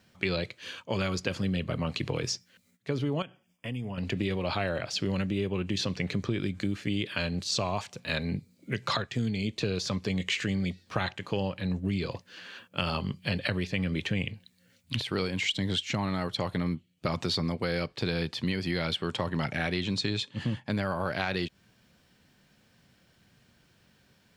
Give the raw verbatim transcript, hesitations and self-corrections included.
be like, oh, that was definitely made by Monkey Boys. Because we want anyone to be able to hire us. We want to be able to do something completely goofy and soft and cartoony to something extremely practical and real, um, and everything in between. It's really interesting because Sean and I were talking about this on the way up today to meet with you guys. We were talking about ad agencies, mm-hmm. and there are ad agencies